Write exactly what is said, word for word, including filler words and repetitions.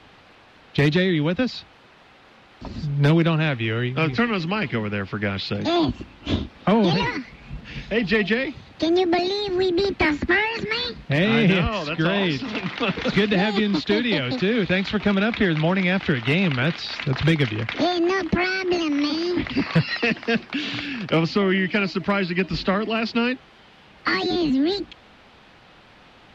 J J, are you with us? No, we don't have you. Are you uh, turn on his mic over there, for gosh sake. Hey. Oh, yeah. Hey, J J. Can you believe we beat the Spurs, man? Hey, I know, that's great. Awesome. It's good to have you in the studio, too. Thanks for coming up here the morning after a game. That's that's big of you. Hey, no problem, man. Oh, so were you kind of surprised to get the start last night? Oh, yes, Rick.